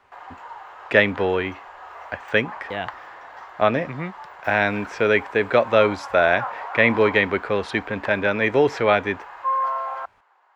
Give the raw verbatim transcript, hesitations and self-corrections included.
Game Boy, I think. Yeah. On it. Mm-hmm. And so they, they've got those there. Game Boy, Game Boy Color, Super Nintendo, and they've also added